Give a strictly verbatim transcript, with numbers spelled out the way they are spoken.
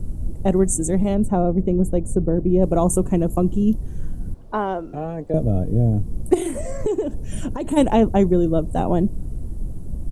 Edward Scissorhands, how everything was like suburbia, but also kind of funky. Um, I get that, yeah. I kind I, I really loved that one.